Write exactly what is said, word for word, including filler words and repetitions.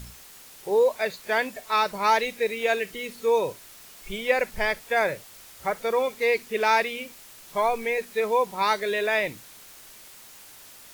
ओ stunt आधारित reality show fear factor खतरों के खिलाड़ी छओ मे सेहो भाग लेलनि।